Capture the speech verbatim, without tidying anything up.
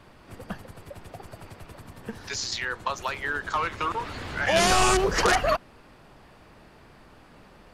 This is your Buzz Lightyear coming through. Oh!